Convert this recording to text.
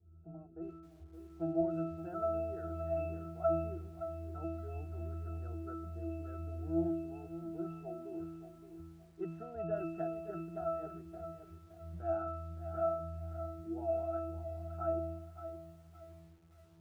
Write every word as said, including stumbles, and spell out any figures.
For more than seventy years, anglers like you help build the Rooster Tail's reputation as the world's most versatile lure. It truly does catch just about everything. Bass, trout, walleye, pike,